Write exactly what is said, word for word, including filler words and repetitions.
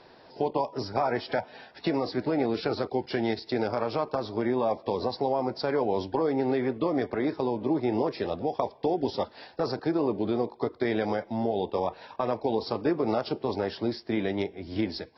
Фото згарища. Втім, на світлині лише закопчені стіни гаража та згоріле авто. За словами Царьова, озброєні невідомі приїхали о другій ночі на двох автобусах та закидали будинок коктейлями Молотова. А навколо садиби начебто знайшли стріляні гільзи.